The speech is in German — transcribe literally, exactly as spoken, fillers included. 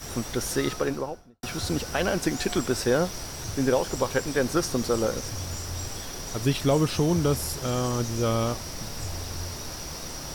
Und das sehe ich bei denen überhaupt nicht. Ich wüsste nicht einen einzigen Titel bisher, den sie rausgebracht hätten, der ein System-Seller ist. Also ich glaube schon, dass äh, dieser